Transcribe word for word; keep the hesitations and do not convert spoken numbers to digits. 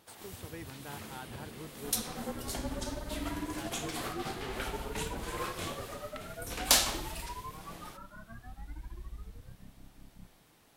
सबैभन्दा आधारभूत रूप